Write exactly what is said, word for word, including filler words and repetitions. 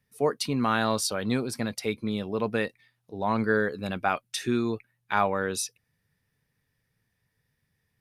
fourteen miles. So I knew it was going to take me a little bit longer than about two hours.